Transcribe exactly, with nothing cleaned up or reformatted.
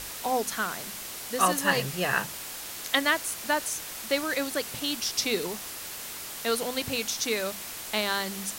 all time. This all is time, like, yeah. And that's, that's, they were, it was like page two. It was only page two. And